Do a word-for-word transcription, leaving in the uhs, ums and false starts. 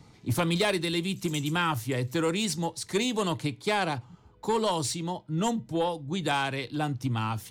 I familiari delle vittime di mafia e terrorismo scrivono che Chiara Colosimo non può guidare l'antimafia.